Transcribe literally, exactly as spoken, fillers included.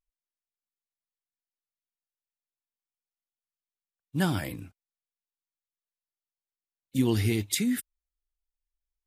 Nine. You will hear two